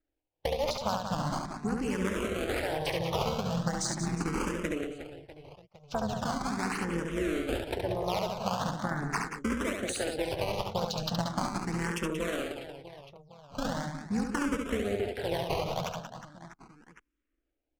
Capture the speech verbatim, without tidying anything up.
This podcast will be eliminated in all by segmented quickly. From the controversial review to the melodic pop confirmed, each episode is all portrait to the heart of the natural world. Here, you'll find a curated collection of